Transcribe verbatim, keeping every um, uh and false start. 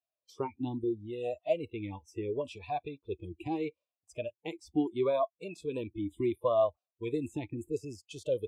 track number, year, anything else here. Once you're happy, click OK. It's going to export you out into an M P three file within seconds. This is just over